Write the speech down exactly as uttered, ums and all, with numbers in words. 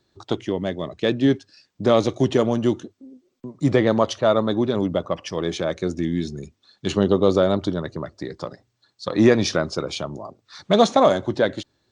tök jól megvannak együtt, de az a kutya mondjuk idegen macskára meg ugyanúgy bekapcsol és elkezdi űzni. És mondjuk a gazdája nem tudja neki megtiltani. Szóval ilyen is rendszeresen van. Meg aztán olyan kutyák is